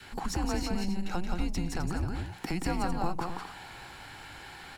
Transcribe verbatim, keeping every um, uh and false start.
고생하시는 변비 증상은 대장암과